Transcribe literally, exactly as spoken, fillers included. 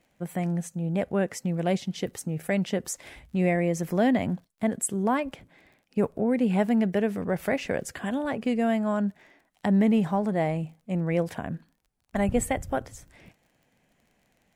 the things, new networks, new relationships, new friendships, new areas of learning. And it's like you're already having a bit of a refresher. It's kind of like you're going on a mini holiday in real time. And I guess that's what